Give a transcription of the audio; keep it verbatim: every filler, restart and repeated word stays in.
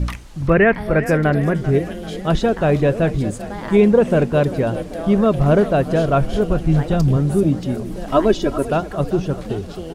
बऱ्याच प्रकरणांमध्ये अशा कायद्यासाठी केंद्र सरकारच्या किंवा भारताच्या राष्ट्रपतींच्या मंजुरीची आवश्यकता असू शकते।